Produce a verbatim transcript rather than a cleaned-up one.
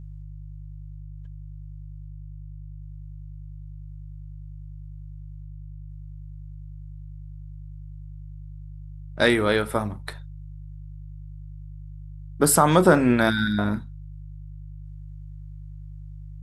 ايوه ايوه فاهمك. بس عامة، آه،